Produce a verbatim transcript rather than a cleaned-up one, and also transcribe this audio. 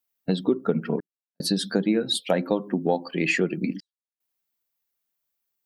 has good control, as his career strikeout-to-walk ratio reveals.